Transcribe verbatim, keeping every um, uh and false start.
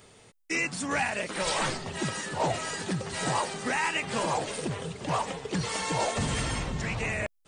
It's radical. Radical. Drink it.